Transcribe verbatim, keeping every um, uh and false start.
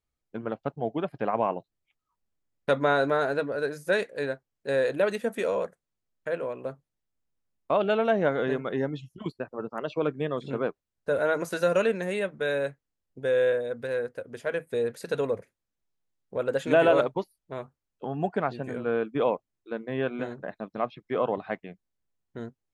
الملفات موجوده فتلعبها على طول. طب ما ما طب ازاي ايه ده؟ آه، اللعبه دي فيها في ار؟ حلو والله. اه لا لا لا، هي حلو. هي, هي مش فلوس، احنا ما دفعناش ولا جنيه انا مم. والشباب. طب انا مثلا ظاهره لي ان هي ب ب, ب... مش عارف ب ستة دولار، ولا ده عشان لا الفي لا لا ار؟ بص، اه، ممكن عشان الفي ار. الفي ار، لان هي اللي امم احنا احنا ما بنلعبش في في ار ولا حاجه يعني.